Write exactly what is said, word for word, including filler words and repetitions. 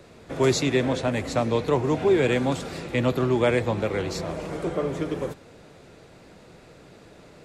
Pues iremos anexando otros grupos y veremos en otros lugares donde realizar.